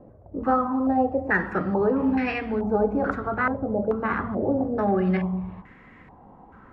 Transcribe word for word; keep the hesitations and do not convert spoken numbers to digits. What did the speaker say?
Vâng, hôm nay cái sản phẩm mới hôm nay em muốn giới thiệu cho các bác là một cái mã mũ nồi này.